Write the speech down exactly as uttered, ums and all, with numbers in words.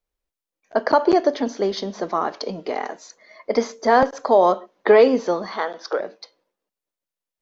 A copy of the translation survived in Gers; it is thus called Grayzel handscript.